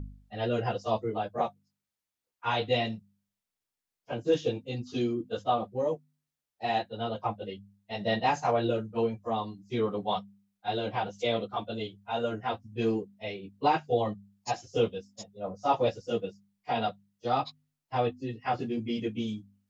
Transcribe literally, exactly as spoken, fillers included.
and I learned how to solve real life problems. I then transitioned into the startup world at another company. And then that's how I learned going from zero to one. I learned how to scale the company. I learned how to build a platform as a service, and, you know, software as a service kind of job, how it do, how to do B two B